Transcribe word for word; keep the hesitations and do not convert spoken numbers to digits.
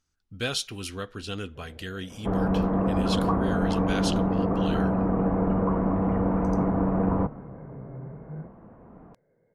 Best was represented by Gary Ebert in his career as a basketball player.